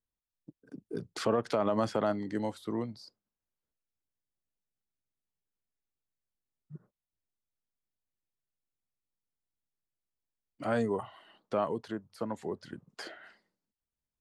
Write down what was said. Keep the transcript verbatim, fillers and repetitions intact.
اتفرجت على مثلا جيم اوف ثرونز؟ ايوه، بتاع اوتريد، سون اوف اوتريد.